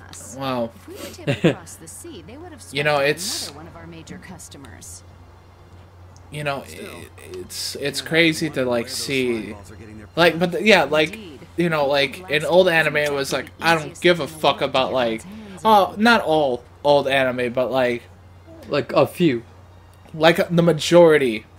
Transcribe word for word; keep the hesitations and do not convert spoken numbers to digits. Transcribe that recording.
Wow. If we were to have crossed the sea, they would have you know, it's another one of our major customers. You know, it, it's it's crazy to like see, like, but the, yeah, like, you know, like in old anime, it was like I don't give a fuck about like, oh, not all old anime, but like, like a few, like the majority